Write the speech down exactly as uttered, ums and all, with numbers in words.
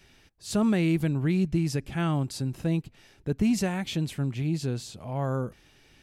Some may even read these accounts and think that these actions from Jesus are